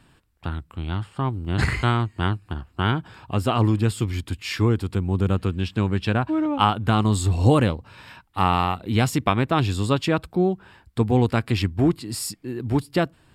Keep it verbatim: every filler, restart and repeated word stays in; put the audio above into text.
tak ja som dneska... A, za, a ľudia sú, že to čo je, to je moderátor dnešného večera. A Dano zhorel. A ja si pamätám, že zo začiatku to bolo také, že buď, buď ťa